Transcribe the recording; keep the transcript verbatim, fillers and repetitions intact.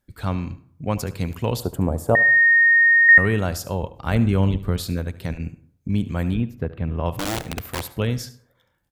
come, once I came closer to myself, I realized, oh, I'm the only person that can meet my needs, that can love me in the first place.